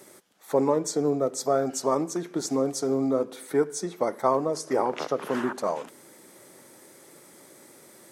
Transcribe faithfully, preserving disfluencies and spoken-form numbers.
Von neunzehnhundertzweiundzwanzig bis neunzehnhundertvierzig war Kaunas die Hauptstadt von Litauen.